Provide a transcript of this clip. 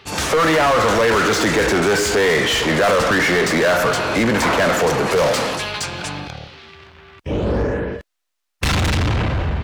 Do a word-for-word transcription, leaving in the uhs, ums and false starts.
thirty hours of labor just to get to this stage. You've got to appreciate the effort, even if you can't afford the bill.